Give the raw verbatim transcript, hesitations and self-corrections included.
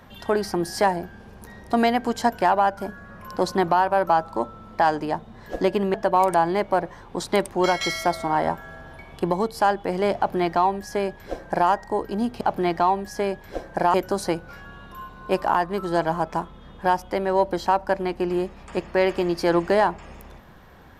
थोड़ी समस्या है। तो मैंने पूछा क्या बात है, तो उसने बार बार बात को टाल दिया, लेकिन मैं दबाव डालने पर उसने पूरा किस्सा सुनाया कि बहुत साल पहले अपने गांव से रात को इन्हीं अपने गांव से खेतों से एक आदमी गुजर रहा था। रास्ते में वो पेशाब करने के लिए एक पेड़ के नीचे रुक गया